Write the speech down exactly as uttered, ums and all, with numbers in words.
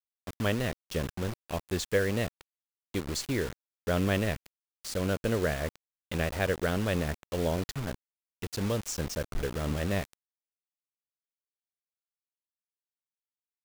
My neck, gentlemen, off this very neck. It was here, round my neck, sewn up in a rag, and I'd had it round my neck a long time. It's a month since I put it round my neck.